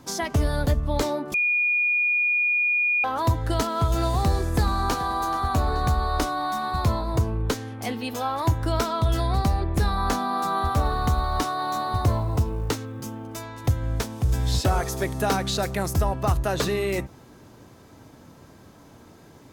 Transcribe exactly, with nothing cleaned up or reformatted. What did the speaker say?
Chacun répond pas encore longtemps. Elle vivra encore longtemps. Chaque spectacle, chaque instant partagé